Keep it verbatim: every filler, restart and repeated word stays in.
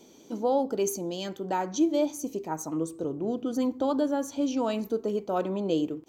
Levou o crescimento da diversificação dos produtos em todas as regiões do território mineiro,